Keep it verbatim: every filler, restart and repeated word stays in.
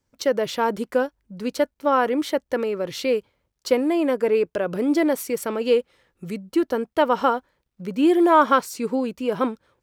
पञ्चदशाधिकद्विचत्वारिंशत् तमे वर्षे चेन्नैनगरे प्रभञ्जनस्य समये विद्युतन्तवः विदीर्णाः स्युः इति अहं